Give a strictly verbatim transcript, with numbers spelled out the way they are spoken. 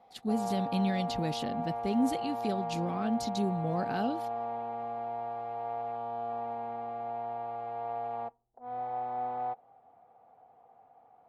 wisdom in your intuition, the things that you feel drawn to do more of,